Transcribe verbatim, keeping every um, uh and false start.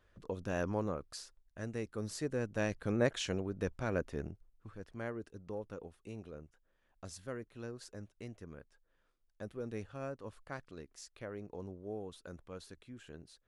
of their monarchs, and they considered their connection with the Palatine, who had married a daughter of England, as very close and intimate. And when they heard of Catholics carrying on wars and persecutions,